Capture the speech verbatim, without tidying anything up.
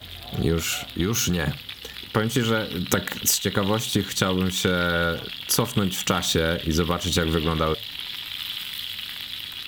Już, już nie. Powiem ci, że tak z ciekawości chciałbym się cofnąć w czasie i zobaczyć, jak wyglądały